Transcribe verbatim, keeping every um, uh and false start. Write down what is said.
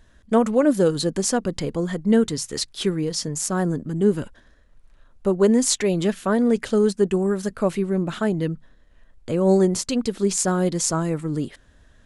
Not one of those at the supper table had noticed this curious and silent maneuver. But when this stranger finally closed the door of the coffee room behind him, they all instinctively sighed a sigh of relief.